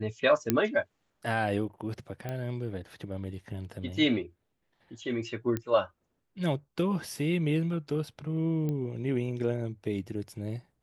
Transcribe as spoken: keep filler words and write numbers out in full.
N F L, você manja? Ah, eu curto pra caramba, velho. Futebol americano Que também. time? Que time que você curte lá? Não, torcer mesmo, eu torço pro New England Patriots, né?